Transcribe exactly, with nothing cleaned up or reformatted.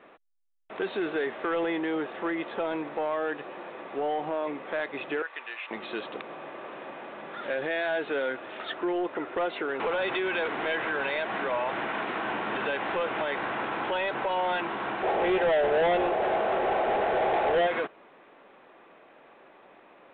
This is a fairly new three ton barred wall-hung packaged air conditioning system. It has a scroll compressor. And what I do to measure an amp draw is I put my clamp on meter on one leg of